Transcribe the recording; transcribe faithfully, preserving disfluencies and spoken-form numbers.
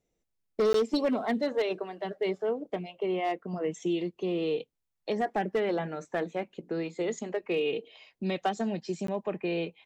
Eh, sí, bueno, antes de comentarte eso, también quería como decir que esa parte de la nostalgia que tú dices, siento que me pasa muchísimo porque